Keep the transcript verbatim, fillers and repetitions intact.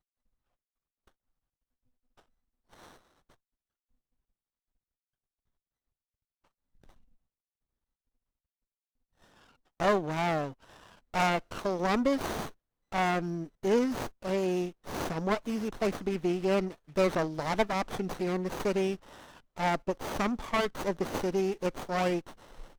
Oh, wow. Uh, Columbus, um, is a somewhat easy place to be vegan. There's a lot of options here in the city, uh, but some parts of the city, it's like